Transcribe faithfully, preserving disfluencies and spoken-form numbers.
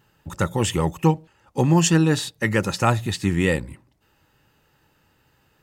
οκτακόσια οκτώ ο Μόσελες εγκαταστάθηκε στη Βιέννη.